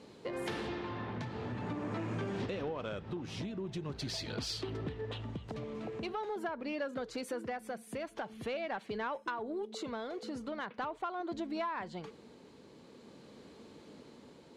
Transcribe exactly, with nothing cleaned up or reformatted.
É hora do Giro de Notícias. E vamos abrir as notícias dessa sexta-feira, afinal, a última antes do Natal, falando de viagem.